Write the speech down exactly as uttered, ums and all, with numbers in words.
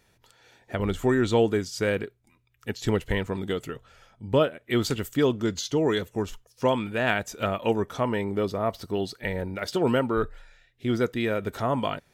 And when he was four years old, they said it's too much pain for him to go through. But it was such a feel-good story, of course, from that, uh, overcoming those obstacles. And I still remember he was at the uh, the combine.